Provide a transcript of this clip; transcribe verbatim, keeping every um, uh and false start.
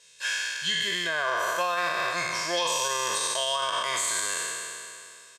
You can now find Crossroads on Instagram.